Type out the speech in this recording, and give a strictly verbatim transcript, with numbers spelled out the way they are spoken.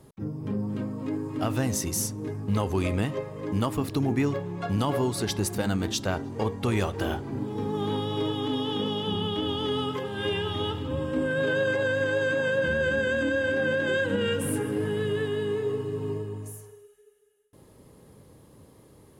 Avensis. Ново име, нов автомобил, нова осъществена мечта от Toyota.